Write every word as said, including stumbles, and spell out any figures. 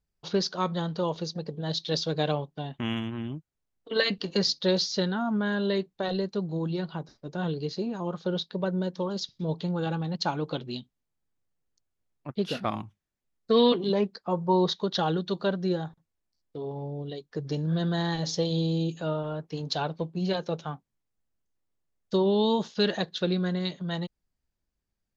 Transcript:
Office का आप जानते हो ऑफिस में कितना स्ट्रेस वगैरह होता है। हम्म हम्म, तो लाइक स्ट्रेस से ना मैं लाइक पहले तो गोलियां खाता था हल्की सी, और फिर उसके बाद मैं थोड़ा स्मोकिंग वगैरह मैंने चालू कर दिया। ठीक है। अच्छा। तो लाइक अब उसको चालू तो कर दिया। तो लाइक दिन में मैं ऐसे ही अ, तीन चार तो पी जाता था। तो फिर एक्चुअली मैंने मैंने